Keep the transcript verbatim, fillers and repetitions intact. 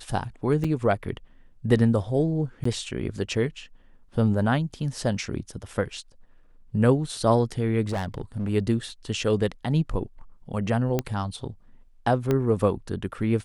fact worthy of record that in the whole history of the Church, from the nineteenth century to the first, no solitary example can be adduced to show that any pope or general council ever revoked a decree of